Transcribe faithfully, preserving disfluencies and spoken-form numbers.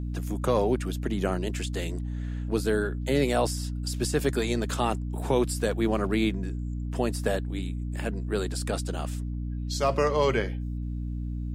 to Foucault, which was pretty darn interesting. Was there anything else specifically in the Kant quotes that we want to read, points that we hadn't really discussed enough? Sapere aude.